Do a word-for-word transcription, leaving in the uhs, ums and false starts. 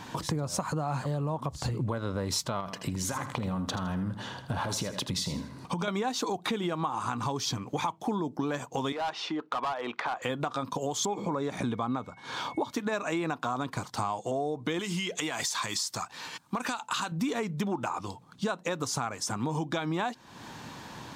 waqtiga saxda ah ee loo qabtay. Whether they start exactly on time uh, has yet to be seen. Hogaamiyaasha oo kaliya ma ahan hawshan, waxa ku lug leh odayaashii qabaa'ilka ee dhaqanka oo soo xulaya xildhibaanada. Waqti dheer ayayna qaadan kartaa oo beelihii ayaa is haysta. Marka haddii ay dib u dhacdo, yaad eeda saaraysan ma hogaamiyaasha